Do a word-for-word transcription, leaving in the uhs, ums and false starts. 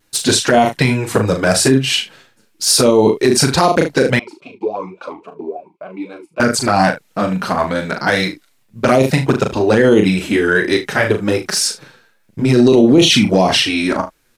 it's distracting from the message. So it's a topic that makes people uncomfortable. I mean, that's not uncommon. I, but I think with the polarity here, it kind of makes me a little wishy-washy on